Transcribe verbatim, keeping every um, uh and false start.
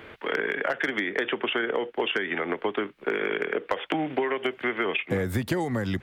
ε, ακριβή, έτσι όπως, όπως έγιναν. Οπότε ε, επ' αυτού μπορώ να το επιβεβαιώσω. Ε, δικαιούμαι λοιπόν.